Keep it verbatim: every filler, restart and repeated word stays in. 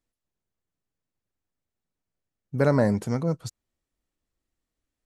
Veramente, ma come